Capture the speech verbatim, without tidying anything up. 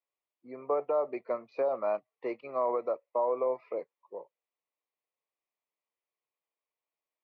Umberto becomes chairman, taking over the Paulo Freire.